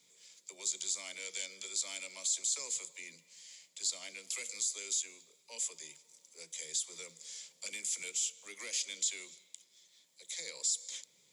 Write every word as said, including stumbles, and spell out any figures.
there was a designer, then the designer must himself have been designed, and threatens those who offer the uh, case with a, an infinite regression into a chaos.